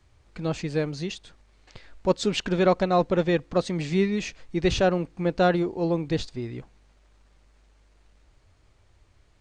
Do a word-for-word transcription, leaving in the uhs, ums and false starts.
que nós fizemos isto. Pode subscrever ao canal para ver próximos vídeos e deixar um comentário ao longo deste vídeo.